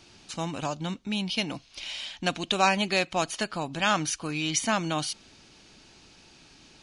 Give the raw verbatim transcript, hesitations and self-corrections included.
svom rodnom Minhenu. Na putovanje ga je podstakao Brahms, koji je i sam nosio